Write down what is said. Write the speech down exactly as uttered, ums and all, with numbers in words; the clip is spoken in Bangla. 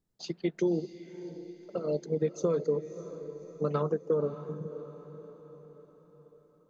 সিকি টু তুমি দেখছো হয়তো, বা নাও দেখতে পারো।